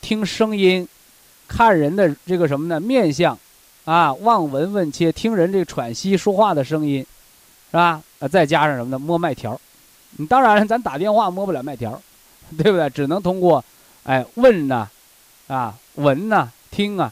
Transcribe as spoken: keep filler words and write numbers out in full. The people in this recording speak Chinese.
听声音，看人的这个什么呢面相，啊，望闻问切，听人这个喘息说话的声音，是吧？呃，再加上什么呢？摸麦条，你当然咱打电话摸不了麦条，对不对？只能通过，哎，问呐，啊，闻呐，听啊，